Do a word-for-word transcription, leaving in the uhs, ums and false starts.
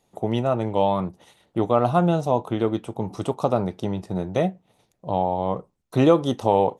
고민하는 건 요가를 하면서 근력이 조금 부족하다는 느낌이 드는데, 어, 근력이 더